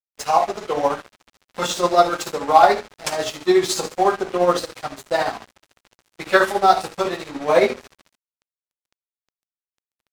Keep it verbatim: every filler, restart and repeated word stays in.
top of the door, push the lever to the right, and as you do, support the door as it comes down. Be careful not to put any weight